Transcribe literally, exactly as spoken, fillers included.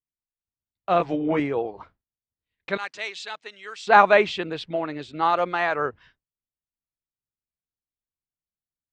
of will. Can I tell you something? Your salvation this morning is not a matter